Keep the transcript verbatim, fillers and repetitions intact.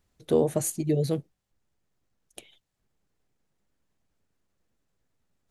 molto fastidioso.